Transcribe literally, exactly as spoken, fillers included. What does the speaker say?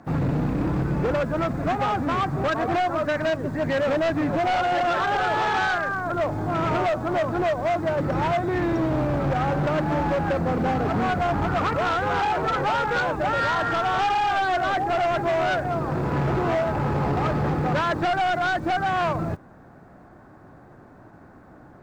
चलो चलो चलो जी चलो चलो चलो चलो हो गया राज छोड़ो राज छोड़ो